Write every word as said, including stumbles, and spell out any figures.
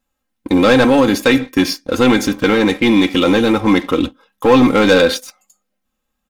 ning naine voodis täitis ja sõlmitsid Helmeni kinni kella neljana hommikul, kolm ööd järjest.